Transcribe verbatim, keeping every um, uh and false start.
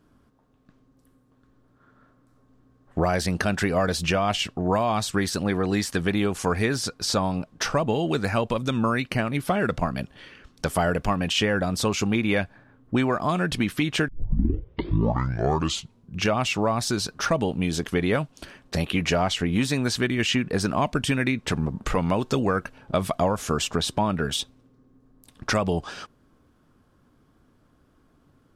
Rising country artist Josh Ross recently released the video for his song Trouble with the help of the Murray County Fire Department. The fire department shared on social media, "We were honored to be featured in artist Josh Ross's Trouble music video. Thank you, Josh, for using this video shoot as an opportunity to m- promote the work of our first responders." Trouble